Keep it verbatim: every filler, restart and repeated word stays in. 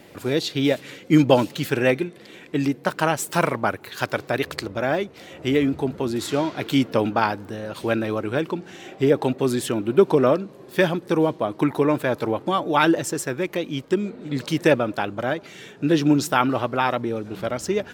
فيهاش هي اون بوند كيف الراجل اللي تقرا ستر برك، خاطر طريقه البراي هي اون كومبوزيسيون اكيد تو من بعد اخواننا يوريوها لكم، هي كومبوزيسيون دو دو كولون فيهم ثلاثة بوان، كل كولون فيها ثلاثة بوان، وعلى الاساس هذاك يتم الكتابه نتاع البراي. نجموا نستعملوها بالعربيه ولا بالفرنسيه.